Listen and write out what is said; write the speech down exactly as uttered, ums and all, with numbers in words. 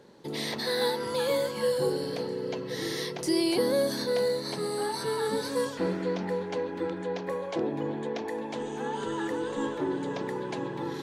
I'm near you, do you?